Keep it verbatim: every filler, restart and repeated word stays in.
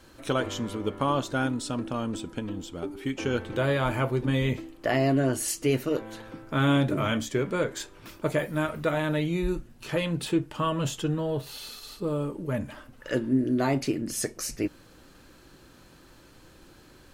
Collections of the past and sometimes opinions about the future. Today I have with me Diana Stafford. And I'm Stuart Burks. Okay, now Diana, you came to Palmerston North uh, when? In nineteen sixty.